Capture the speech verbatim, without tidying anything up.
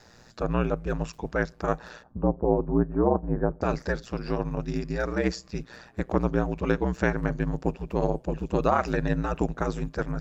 Noi l'abbiamo scoperta dopo due giorni, in realtà al terzo giorno di, di arresti, e quando abbiamo avuto le conferme abbiamo potuto, potuto darle. Ne è nato un caso internazionale